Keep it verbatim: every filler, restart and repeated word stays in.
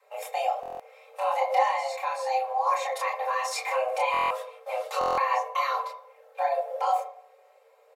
It's failed. And what it does is causes a washer type device to come down and polarize out through both